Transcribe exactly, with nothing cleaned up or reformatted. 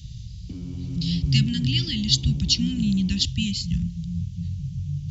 Ты обнаглела или что? Почему мне не дашь песню?